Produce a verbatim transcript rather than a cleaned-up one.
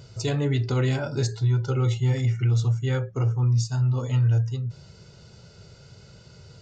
Sebastián y Vitoria estudió teología y filosofía, profundizando en latín.